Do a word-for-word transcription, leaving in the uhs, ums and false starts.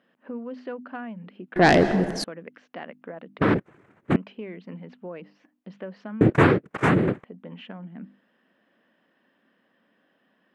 "Who was so kind?" he cried with a sort of ecstatic gratitude, and tears in his voice, as though some truth had been shown him.